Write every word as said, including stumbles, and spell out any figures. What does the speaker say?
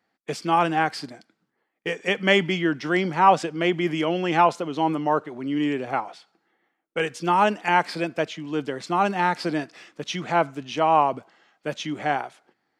It's not an accident. It, it may be your dream house. It may be the only house that was on the market when you needed a house. But it's not an accident that you live there. It's not an accident that you have the job that you have.